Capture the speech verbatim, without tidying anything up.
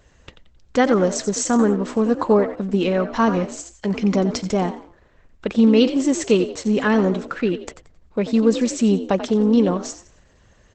Daedalus was summoned before the court of the Areopagus and condemned to death, but he made his escape to the island of Crete, where he was received by King Minos.